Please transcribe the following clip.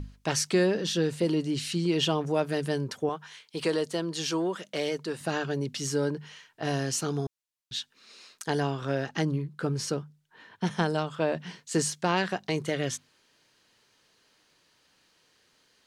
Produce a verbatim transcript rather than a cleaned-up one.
parce que je fais le défi J'envoie vingt vingt-trois et que le thème du jour est de faire un épisode euh, sans montage. Alors, euh, à nu, comme ça. Alors, euh, c'est super intéressant.